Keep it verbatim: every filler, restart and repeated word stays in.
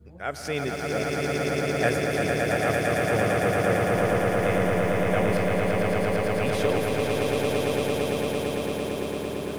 I've seen it as a kid. That was a T V show.